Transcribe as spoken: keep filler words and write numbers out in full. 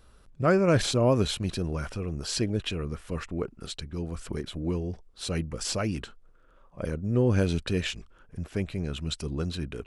Now that I saw the Smeaton letter and the signature of the first witness to Gilverthwaite's will side by side, I had no hesitation in thinking as Mister Lindsay did.